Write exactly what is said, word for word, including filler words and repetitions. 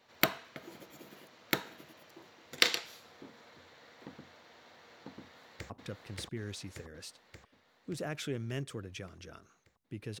Up conspiracy theorist who's actually a mentor to John John, because